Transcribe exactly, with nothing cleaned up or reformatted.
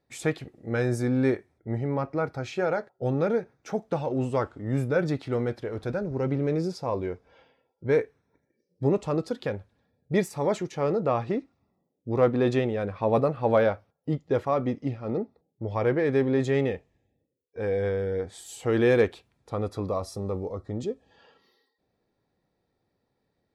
yüksek menzilli mühimmatlar taşıyarak onları çok daha uzak, yüzlerce kilometre öteden vurabilmenizi sağlıyor. Ve bunu tanıtırken bir savaş uçağını dahi vurabileceğini, yani havadan havaya ilk defa bir İHA'nın muharebe edebileceğini e, söyleyerek tanıtıldı aslında bu Akıncı.